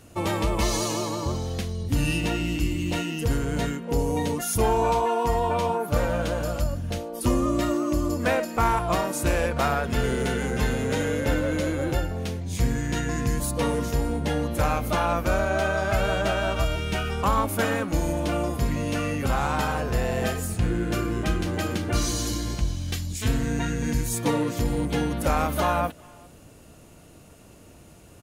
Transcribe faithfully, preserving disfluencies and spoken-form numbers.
Guide au Sauveur, tous mes pas en ses manieux, jusqu'au jour où ta faveur enfin m'ouvrira les yeux, jusqu'au jour où ta faveur